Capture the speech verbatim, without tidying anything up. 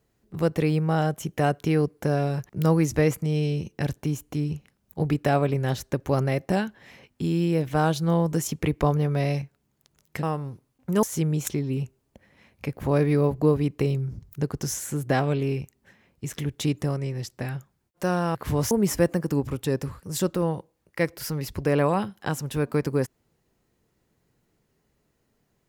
Вътре има цитати от а, много известни артисти, обитавали нашата планета, и е важно да си припомняме към много си мислили какво е било в главите им, докато са създавали изключителни неща. Та, какво ми светна, като го прочетох? Защото, както съм ви споделяла, аз съм човек, който го е